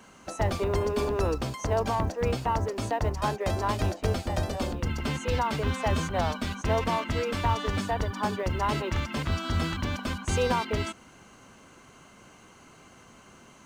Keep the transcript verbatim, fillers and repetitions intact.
Says Snowball three thousand seven hundred ninety-two says no you. Seanokin says snow. Snowball three thousand seven hundred ninety. Seanokin.